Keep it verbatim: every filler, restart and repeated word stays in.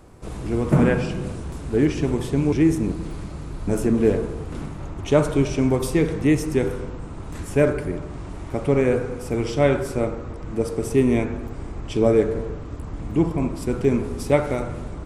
животворящему, дающему всему жизнь на земле, участвующим во всех действиях Церкви, которые совершаются для спасения человека. Духом Святым всяко